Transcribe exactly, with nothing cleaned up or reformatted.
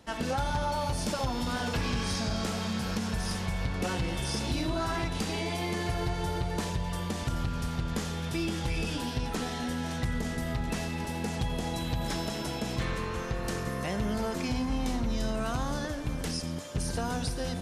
I've lost all my reasons, but it's you I can't believe in. And looking in your eyes, the stars they